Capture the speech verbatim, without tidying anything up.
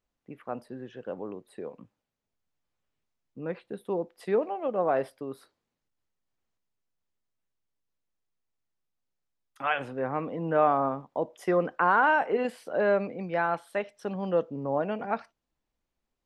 die Französische Revolution. Möchtest du Optionen oder weißt du es? Also wir haben in der Option A ist ähm, im Jahr sechzehnhundertneunundachtzig.